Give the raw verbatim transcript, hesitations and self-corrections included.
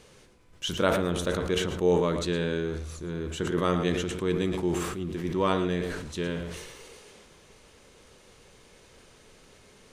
Przytrafia nam się taka pierwsza połowa, gdzie przegrywałem większość pojedynków indywidualnych, gdzie